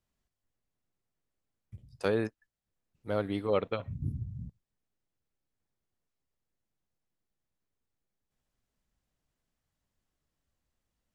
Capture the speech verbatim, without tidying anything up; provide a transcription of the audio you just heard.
Entonces me volví gordo.